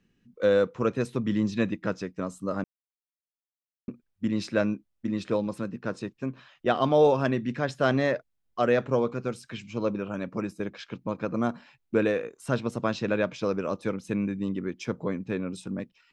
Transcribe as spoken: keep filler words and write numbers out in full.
Eee, protesto bilincine dikkat çektin aslında. Hani bilinçlen bilinçli olmasına dikkat çektin. Ya ama o hani birkaç tane araya provokatör sıkışmış olabilir. Hani polisleri kışkırtmak adına böyle saçma sapan şeyler yapmış olabilir. Atıyorum senin dediğin gibi çöp konteyneri sürmek.